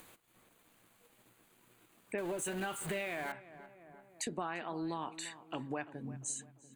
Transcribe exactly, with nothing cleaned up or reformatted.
There was enough there to buy a lot of weapons.